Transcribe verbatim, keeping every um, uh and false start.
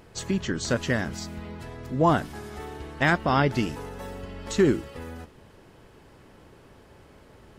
Features such as one. App I D. two.